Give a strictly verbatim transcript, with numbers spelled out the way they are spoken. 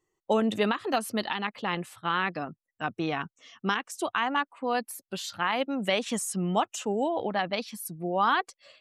Und wir machen das mit einer kleinen Frage, Rabea. Magst du einmal kurz beschreiben, welches Motto oder welches Wort